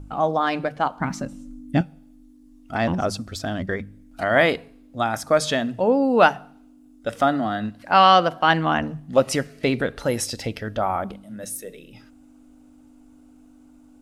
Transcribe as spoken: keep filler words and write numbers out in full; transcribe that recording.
aligned with that process. Yeah, I awesome. a thousand percent agree. All right, last question. Oh, the fun one. Oh, the fun one. What's your favorite place to take your dog in the city?